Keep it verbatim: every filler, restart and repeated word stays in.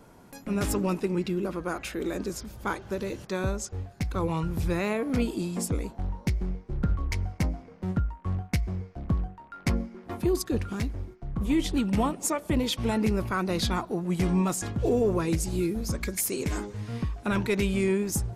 And that's the one thing we do love about TrueLens, is the fact that it does go on very easily. Feels good, right? Usually once I finish blending the foundation out, you must always use a concealer. And I'm going to use